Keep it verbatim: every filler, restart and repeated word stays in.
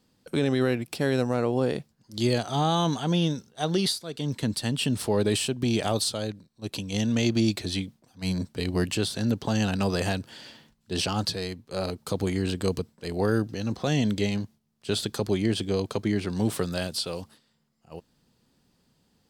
are going to be ready to carry them right away. Yeah, um, I mean, at least like in contention for, they should be outside looking in maybe because you, I mean, they were just in the play-in. I know they had DeJounte uh, a couple of years ago, but they were in a play-in game just a couple of years ago, a couple of years removed from that. So, I w-